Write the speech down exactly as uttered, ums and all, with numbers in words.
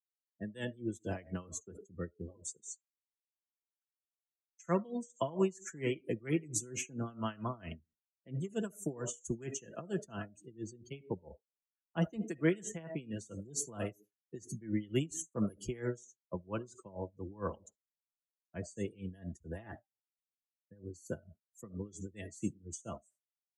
and then he was diagnosed with tuberculosis. Troubles always create a great exertion on my mind and give it a force to which at other times it is incapable. I think the greatest happiness of this life is to be released from the cares of what is called the world. I say amen to that. That was uh, from Elizabeth Ann Seton herself.